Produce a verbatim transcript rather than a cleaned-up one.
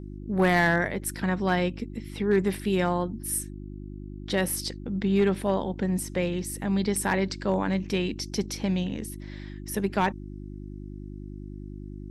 where it's kind of like through the fields, just beautiful open space. And we decided to go on a date to Timmy's. So we got